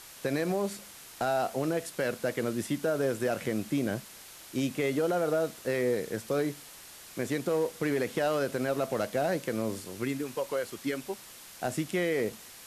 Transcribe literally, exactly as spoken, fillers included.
tenemos a una experta que nos visita desde Argentina y que yo la verdad eh, estoy, me siento privilegiado de tenerla por acá y que nos brinde un poco de su tiempo. Así que